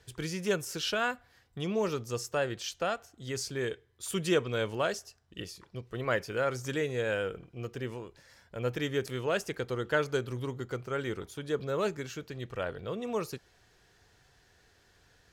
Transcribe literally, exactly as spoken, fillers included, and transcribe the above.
Президент США не может заставить штат, если судебная власть, если, ну, понимаете, да, разделение на три, на три ветви власти, которые каждая друг друга контролирует. Судебная власть говорит, что это неправильно. Он не может...